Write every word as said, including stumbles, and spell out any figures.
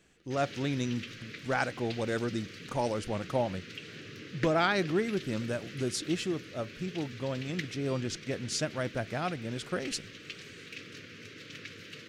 left-leaning, radical, whatever the callers want to call me. But I agree with him that this issue of, of people going into jail and just getting sent right back out again is crazy.